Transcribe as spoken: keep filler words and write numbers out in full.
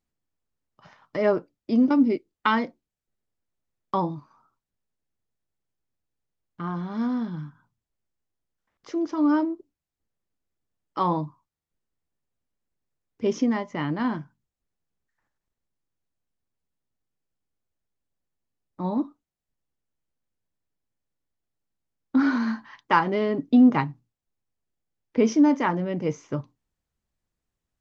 야, 인간 비, 아, 어, 아, 충성함? 어, 배신하지 않아? 어? 나는 인간. 배신하지 않으면 됐어.